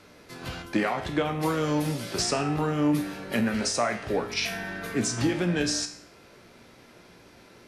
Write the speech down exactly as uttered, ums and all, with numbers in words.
The octagon room, the sunroom, and then the side porch. It's given this